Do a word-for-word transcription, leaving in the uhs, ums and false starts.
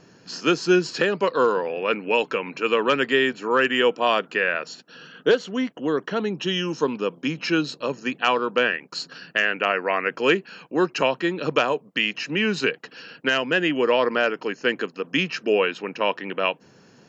This is Tampa Earl, and welcome to the Renegades Radio Podcast. This week, we're coming to you from the beaches of the Outer Banks, and ironically, we're talking about beach music. Now, many would automatically think of the Beach Boys when talking about